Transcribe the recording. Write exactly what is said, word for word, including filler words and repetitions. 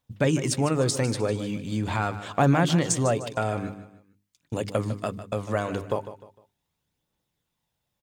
it's one of those things where you you have. I imagine it's like um like a a, a round of box.